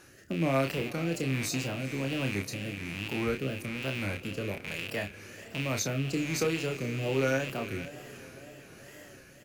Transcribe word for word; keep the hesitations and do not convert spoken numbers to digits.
咁啊，其他咧，正面市場咧都係因為疫情嘅緣故咧，都係紛紛啊跌咗落嚟嘅。咁啊，上證之所以做得咁好咧，較期